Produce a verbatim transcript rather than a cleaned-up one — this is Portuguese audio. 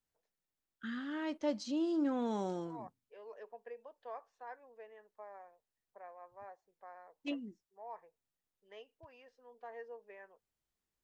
Ai, tadinho. Ó, eu, eu comprei Botox, sabe? Um veneno pra, pra lavar, assim, pra, pra ver Sim. se morre. Nem com isso não tá resolvendo.